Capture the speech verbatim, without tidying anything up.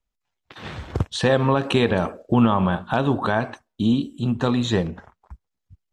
Sembla que era un home educat i intel·ligent.